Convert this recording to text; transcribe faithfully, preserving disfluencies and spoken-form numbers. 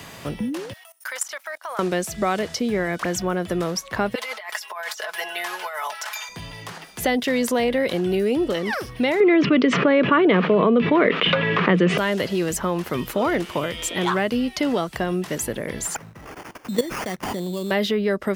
Christopher Columbus brought it to Europe as one of the most coveted exports of the New World. Centuries later, in New England, mariners would display a pineapple on the porch as a sign that he was home from foreign ports and ready to welcome visitors. This section will measure your proficiency